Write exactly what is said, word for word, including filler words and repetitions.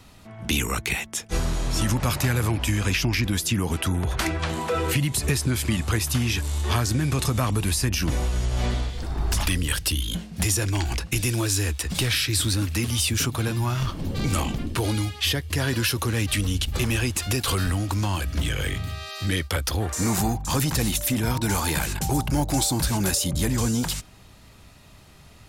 B-Rocket. Si vous partez à l'aventure et changez de style au retour, Philips S neuf mille Prestige rase même votre barbe de sept jours. Des myrtilles, des amandes et des noisettes cachées sous un délicieux chocolat noir? Non, pour nous, chaque carré de chocolat est unique et mérite d'être longuement admiré. Mais pas trop. Nouveau Revitalist Filler de L'Oréal, hautement concentré en acide hyaluronique